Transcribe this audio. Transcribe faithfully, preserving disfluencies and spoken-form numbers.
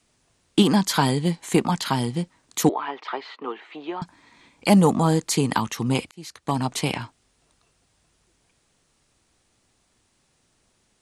enogtredive femogtredive tooghalvtreds nul fire er nummeret til en automatisk båndoptager.